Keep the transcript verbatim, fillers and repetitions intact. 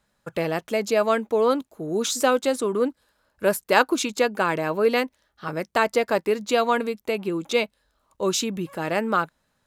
हॉटेलांतलें जेवण पळोवन खूश जावचें सोडून रस्त्याकुशीच्या गाड्यावयल्यान हांवें ताचेखातीर जेवण विकतें घेवचें अशी भिकाऱ्यान मागणी केली.